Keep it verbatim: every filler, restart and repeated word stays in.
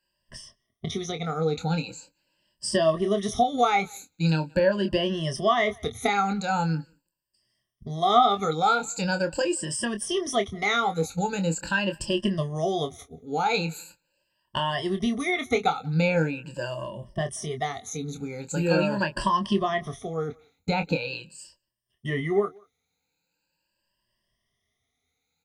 and she was like in her early twenties. So he lived his whole life, you know, barely banging his wife, but found um love or lust in other places. So it seems like now this woman is kind of taken the role of wife. Uh, it would be weird if they got married, though. That's see, that seems weird. It's like, yeah. oh, you were my concubine for four decades. Yeah, you were.